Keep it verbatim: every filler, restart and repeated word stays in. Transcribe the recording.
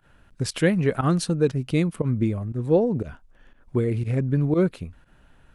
The stranger answered that he came from beyond the Volga, where he had been working.